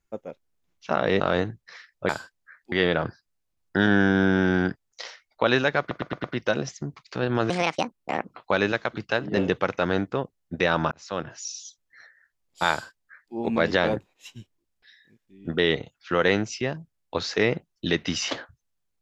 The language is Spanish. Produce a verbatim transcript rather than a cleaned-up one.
Tratar. Está bien, está bien. Ok, ok, mira. Mm, ¿cuál es la capital? Es un poquito más de geografía. ¿Cuál es la capital del Ya. departamento de Amazonas? A. Oh my Popayán. God. Sí. Sí. B. Florencia. O C. Leticia.